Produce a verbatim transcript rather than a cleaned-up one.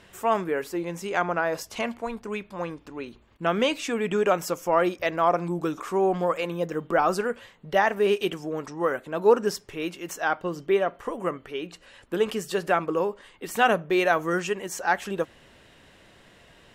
firmware. So you can see I'm on i O S ten point three point three. Now make sure you do it on Safari and not on Google Chrome or any other browser. That way it won't work. Now go to this page. It's Apple's beta program page. The link is just down below. It's not a beta version. It's actually the